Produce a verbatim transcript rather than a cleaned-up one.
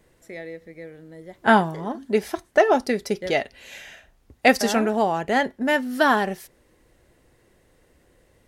seriefiguren är jättefin. Ja, det fattar jag att du tycker. Ja. Eftersom ja. du har den. Men varför